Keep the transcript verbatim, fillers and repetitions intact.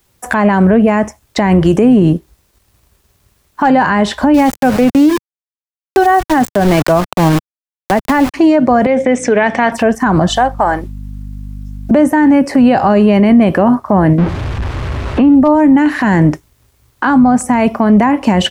قلمرویت جنگیده ای؟ حالا اشکهایت را ببین، صورتت را نگاه کن و تلخی بارز صورتت را تماشا کن. بزن توی آینه نگاه کن. این بار نخند، اما سعی کن درکش